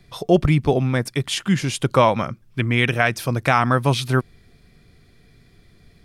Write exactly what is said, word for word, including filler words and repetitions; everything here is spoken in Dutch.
opriepen om met excuses te komen. De meerderheid van de Kamer was het er